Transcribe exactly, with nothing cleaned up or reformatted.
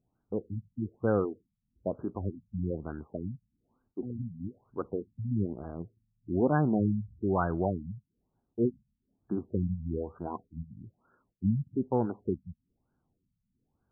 It makes clear that people have more than the same. To me, what they're saying is, would I know who I was if the same was not me? Most people mistake